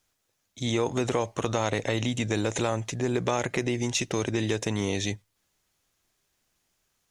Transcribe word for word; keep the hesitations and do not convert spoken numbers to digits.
Io vedrò approdare ai lidi dell'Atlantide le barche dei vincitori degli Ateniesi.